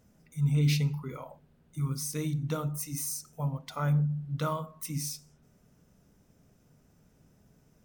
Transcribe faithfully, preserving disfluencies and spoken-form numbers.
in Haitian Creole. You will say dentiste one more time. Dentiste.